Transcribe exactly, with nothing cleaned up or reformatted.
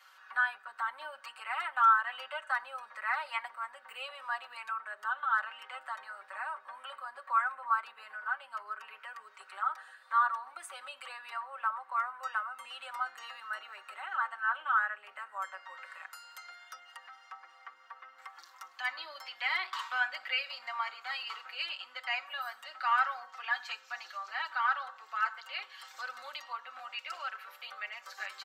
நான் இப்போ தண்ணி ஊற்றிக்கிறேன். நான் அரை லிட்டர் தண்ணி ஊற்றுறேன். எனக்கு வந்து கிரேவி மாதிரி வேணுன்றதுனால நான் அரை லிட்டர் தண்ணி ஊற்றுறேன். உங்களுக்கு வந்து குழம்பு மாதிரி வேணும்னா நீங்கள் ஒரு லிட்டர் ஊற்றிக்கலாம். நான் ரொம்ப செமி கிரேவியாகவும் இல்லாமல் குழம்பும் இல்லாமல் மீடியமாக கிரேவி மாதிரி வைக்கிறேன். அதனால் நான் அரை லிட்டர் வாட்டர் போட்டுக்கிறேன். தண்ணி ஊற்றிட்டேன். இப்போ வந்து கிரேவி இந்த மாதிரி தான் இருக்குது. இந்த டைமில் வந்து காரம் உப்புலாம் செக் பண்ணிக்கோங்க. காரம் உப்பு பார்த்துட்டு ஒரு மூடி போட்டு மூடிட்டு ஒரு ஃபிஃப்டீன் மினிட்ஸ் கழிச்சு